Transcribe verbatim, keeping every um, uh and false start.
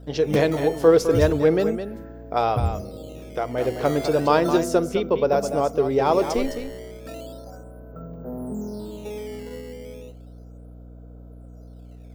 ancient men first and then women. Um, that might have come into the minds of some people, but that's not the reality.